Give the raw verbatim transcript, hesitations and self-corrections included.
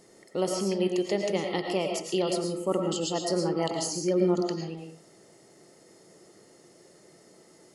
La similitud entre aquests i els uniformes usats en la Guerra Civil nord-americana.